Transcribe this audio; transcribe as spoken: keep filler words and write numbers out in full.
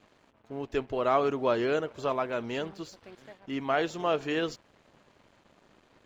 com o temporal Uruguaiana, com os alagamentos. E mais uma vez